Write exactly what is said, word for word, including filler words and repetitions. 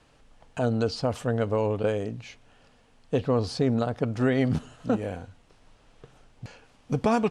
and the suffering of old age, it will seem like a dream. Yeah. The Bible